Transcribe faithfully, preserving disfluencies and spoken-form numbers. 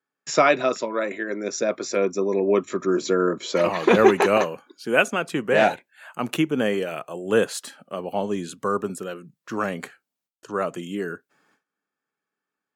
Side hustle right here in this episode's a little Woodford Reserve. So oh, there we go. See, that's not too bad. Yeah. I'm keeping a uh, a list of all these bourbons that I've drank throughout the year.